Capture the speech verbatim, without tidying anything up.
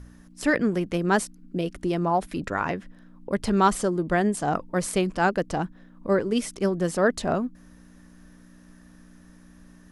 Certainly they must make the Amalfi Drive, or Tommaso Lubrenza, or Saint Agata, or at least Il Deserto.